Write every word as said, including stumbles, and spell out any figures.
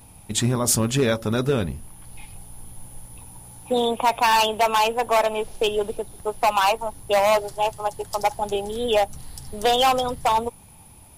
em relação à dieta, né, Dani? Sim, Cacá, ainda mais agora nesse período que as pessoas estão mais ansiosas, né, por uma questão da pandemia, vem aumentando